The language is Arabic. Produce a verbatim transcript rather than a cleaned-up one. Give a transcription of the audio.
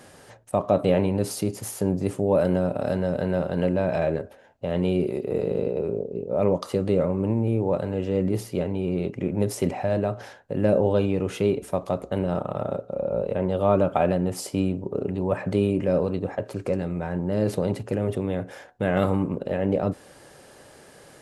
فقط يعني نفسي تستنزف، وأنا أنا أنا أنا لا أعلم. يعني آه، الوقت يضيع مني وأنا جالس يعني لنفس الحالة، لا أغير شيء، فقط أنا آه، يعني غالق على نفسي لوحدي، لا أريد حتى الكلام مع الناس، وإن تكلمت مع- معهم يعني